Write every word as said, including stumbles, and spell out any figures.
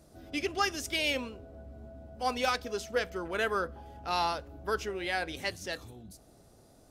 You can play this game on the Oculus Rift or whatever uh, virtual reality headset